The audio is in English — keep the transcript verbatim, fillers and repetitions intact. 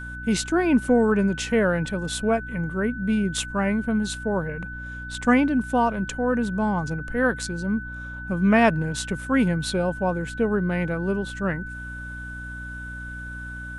He strained forward in the chair until the sweat in great beads sprang from his forehead, strained and fought and tore at his bonds in a paroxysm of madness to free himself while there still remained a little strength.